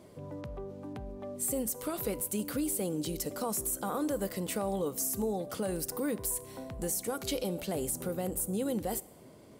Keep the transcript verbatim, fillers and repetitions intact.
Since profits decreasing due to costs are under the control of small closed groups, the structure in place prevents new investors